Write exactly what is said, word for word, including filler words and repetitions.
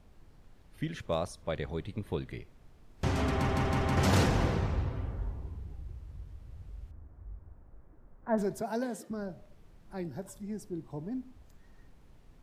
Viel Spaß bei der heutigen Folge. Also zuallererst mal ein herzliches Willkommen.